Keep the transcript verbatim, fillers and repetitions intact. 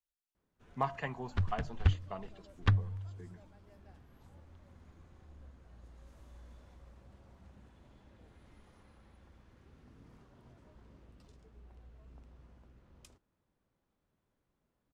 Macht keinen großen Preisunterschied, war nicht das Buch, deswegen.